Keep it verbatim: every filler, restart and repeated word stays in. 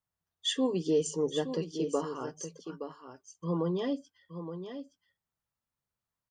Чув єсмь за тоті багатства, гомонять, гомонять